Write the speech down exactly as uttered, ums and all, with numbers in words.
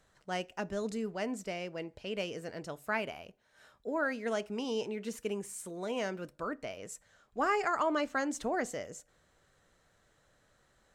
like a bill due Wednesday when payday isn't until Friday. Or you're like me and you're just getting slammed with birthdays. Why are all my friends Tauruses?